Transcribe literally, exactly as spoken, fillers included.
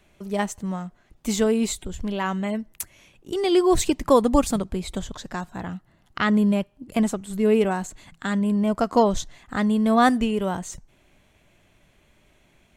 διάστημα της ζωής τους μιλάμε, είναι λίγο σχετικό, δεν μπορείς να το πεις τόσο ξεκάθαρα. Αν είναι ένας από τους δύο ήρωας, αν είναι ο κακός, αν είναι ο αντίήρωας.